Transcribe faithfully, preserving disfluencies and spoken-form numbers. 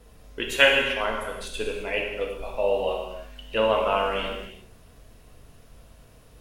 Returning triumphant to the maiden of Pohjola, Ilmarinen.